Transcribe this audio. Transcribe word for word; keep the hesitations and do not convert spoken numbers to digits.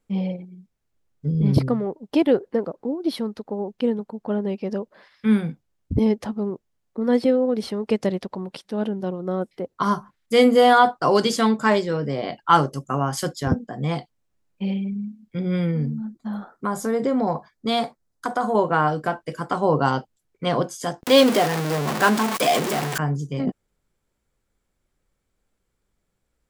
えーね、しかうん。も受ける、なんかオーディションとか受けるのかわからないけど、うん。ね、多分同じオーディション受けたりとかもきっとあるんだろうなって。あ、全然あった。オーディション会場で会うとかはしょっちゅうあったね。えー、うそうん。なんだ。まあ、それでもね、片方が受かって片方がね、落ちちゃって、みたいなのでも頑張って、みたいな感じうんで